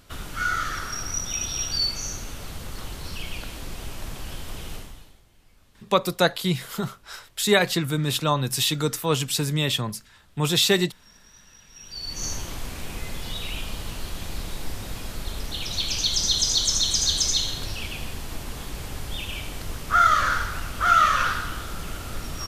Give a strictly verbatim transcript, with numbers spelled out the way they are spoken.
Bo to taki przyjaciel wymyślony, co się go tworzy przez miesiąc. Może siedzieć...